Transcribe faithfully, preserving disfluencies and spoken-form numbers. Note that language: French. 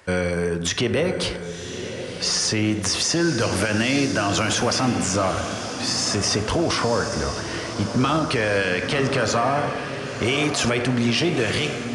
euh, du Québec, c'est difficile de revenir dans un soixante-dix heures. C'est trop short, là. Il te manque euh, quelques heures et tu vas être obligé de ré